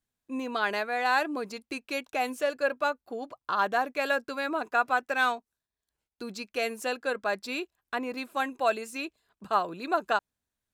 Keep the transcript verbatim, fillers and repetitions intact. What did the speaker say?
निमाण्या वेळार म्हजी तिकेट कॅन्सल करपाक खूब आदार केलो तुवें म्हाका, पात्रांव. तुजी कॅन्सल करपाची आनी रिफंड पॉलिसी भावली म्हाका.